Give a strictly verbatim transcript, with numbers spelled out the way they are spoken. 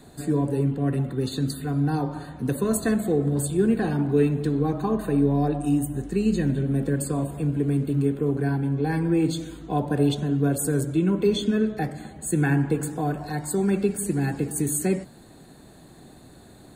Few of the important questions from now. The first and foremost unit I am going to work out for you all is the three general methods of implementing a programming language: operational versus denotational, semantics or axiomatic. Semantics is set